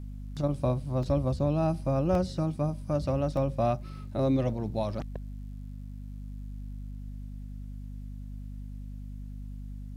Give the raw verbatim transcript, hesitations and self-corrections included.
Sol fa fa sol fa sol la fa la sol fa fa sol la sol fa. Allora me lo posa.